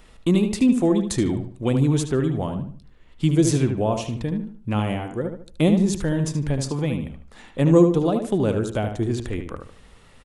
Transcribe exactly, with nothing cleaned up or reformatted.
In eighteen forty-two, when he was thirty-one, he visited Washington, Niagara, and his parents in Pennsylvania, and wrote delightful letters back to his paper.